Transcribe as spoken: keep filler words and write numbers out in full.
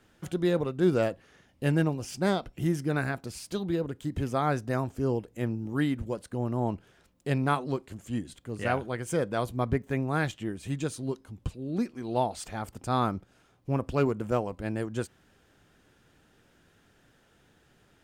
have to be able to do that. And then on the snap, he's going to have to still be able to keep his eyes downfield and read what's going on and not look confused. Because, yeah. like I said, that was my big thing last year. Is he just looked completely lost half the time when a play would develop. And it would just